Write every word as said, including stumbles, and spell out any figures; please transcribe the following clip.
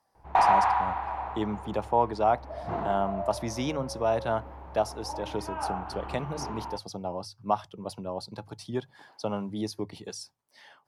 Das heißt, äh, eben wie davor gesagt, ähm, was wir sehen und so weiter, das ist der Schlüssel zum, zur Erkenntnis, nicht das, was man daraus macht und was man daraus interpretiert, sondern wie es wirklich ist.